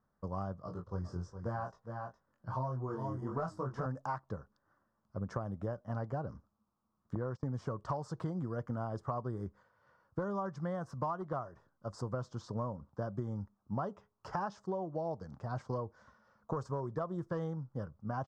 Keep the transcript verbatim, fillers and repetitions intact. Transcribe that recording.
Live, other places. That, that, Hollywood, Hollywood, a wrestler turned actor. I've been trying to get, and I got him. If you've ever seen the show Tulsa King, you recognize probably a very large man. It's the bodyguard of Sylvester Stallone, that being Mike Cashflow Walden. Cashflow, of course, of O E W fame. He had a match